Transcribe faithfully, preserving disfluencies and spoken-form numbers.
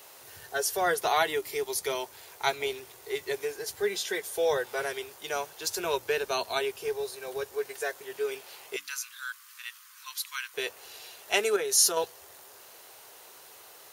As far as the audio cables go, I mean, it, it's pretty straightforward, but I mean, you know, just to know a bit about audio cables, you know, what, what exactly you're doing, it doesn't hurt, and it helps quite a bit. Anyways, so